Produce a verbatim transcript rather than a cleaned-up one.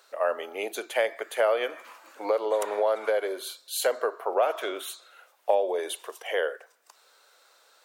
The Army needs a tank battalion, let alone one that is semper paratus, always prepared.